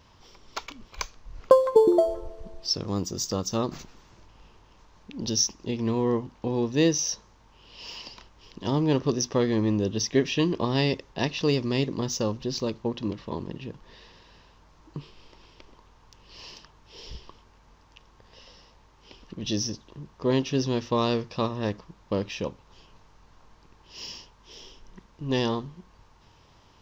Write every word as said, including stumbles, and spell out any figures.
So once it starts up, just ignore all of this. I'm going to put this program in the description. I actually have made it myself, just like Ultimate File Manager. Which is Gran Turismo five Car Hack Workshop. Now,